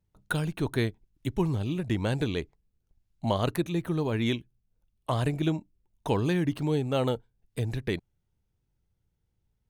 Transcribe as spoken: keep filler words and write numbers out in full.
കളിക്കൊക്കെ ഇപ്പോൾ നല്ല ഡിമാൻഡല്ലേ. മാർക്കറ്റിലേക്കുള്ള വഴിയിൽ ആരെങ്കിലും കൊള്ളയടിക്കുമോ എന്നാണ് എന്റെ ടെൻ